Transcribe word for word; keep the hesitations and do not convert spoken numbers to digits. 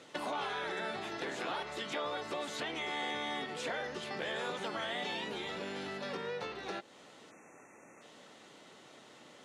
Choir, there's lots of joyful singing, church bells are ringing.